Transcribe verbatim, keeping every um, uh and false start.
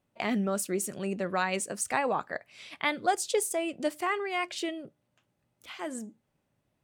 and most recently, The Rise of Skywalker. And let's just say the fan reaction has